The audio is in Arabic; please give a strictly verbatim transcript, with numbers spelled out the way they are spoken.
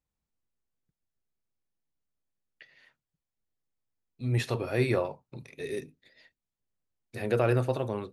مش طبيعيه. يعني جت علينا فتره كنا